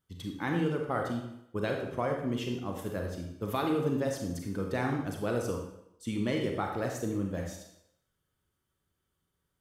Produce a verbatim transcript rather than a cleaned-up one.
to any other party without the prior permission of Fidelity. The value of investments can go down as well as up, so you may get back less than you invest.